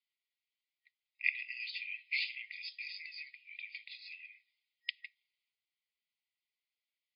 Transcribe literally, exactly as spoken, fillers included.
Ich liebe das passende Symbol dafür zu sehen.